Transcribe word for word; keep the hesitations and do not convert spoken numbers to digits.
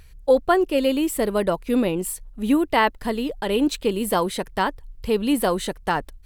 Open केलेली सर्व documents view टॅबखाली arrange केली जाऊ शकतात ठेवली जाऊ शकतात.